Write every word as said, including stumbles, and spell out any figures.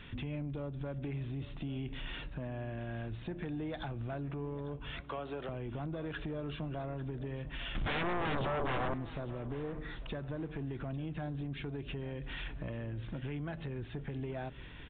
تیم داد و بهزیستی سه پله اول رو گاز رایگان در اختیارشون قرار بده. به مصوبه جدول پلکانی تنظیم شده که قیمت سه پله